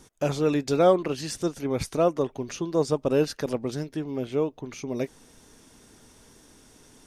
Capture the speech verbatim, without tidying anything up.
Es realitzarà un registre trimestral del consum dels aparells que representin major consum elèctric.